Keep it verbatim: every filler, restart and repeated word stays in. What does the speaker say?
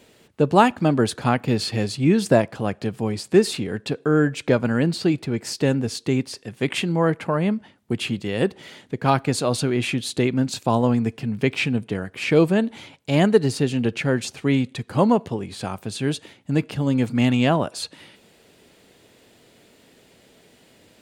The Black Members Caucus has used that collective voice this year to urge Governor Inslee to extend the state's eviction moratorium, which he did. The caucus also issued statements following the conviction of Derek Chauvin and the decision to charge three Tacoma police officers in the killing of Manny Ellis.